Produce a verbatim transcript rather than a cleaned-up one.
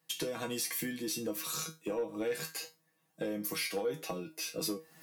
habe ich das Gefühl, die sind einfach ja, recht ähm, verstreut halt. Also